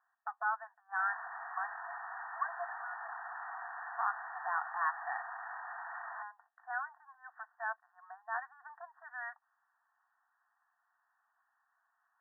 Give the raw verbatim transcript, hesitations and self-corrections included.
above and beyond money, we're going to be talking about assets and challenging you for stuff that you may not have even considered.